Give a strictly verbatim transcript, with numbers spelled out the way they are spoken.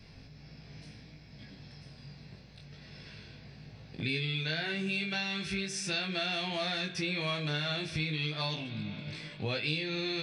لله ما في السماوات وما في الأرض وإن